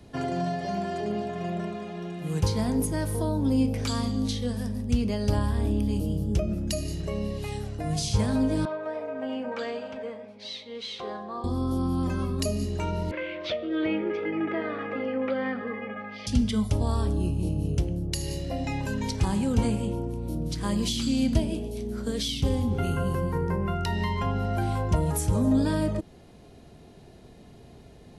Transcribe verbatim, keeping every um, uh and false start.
我站在风里看着你的来临，我想要问你为的是什么，请聆听大地万物心中话语，茶有泪，茶有喜悲和呻吟，你从来不